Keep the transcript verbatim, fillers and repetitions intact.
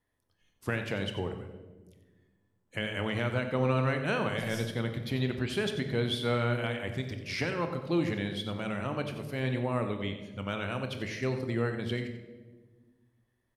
franchise quarterback. And, and we have that going on right now, and it's going to continue to persist because uh, I, I think the general conclusion is no matter how much of a fan you are, Louis, no matter how much of a shill for the organization,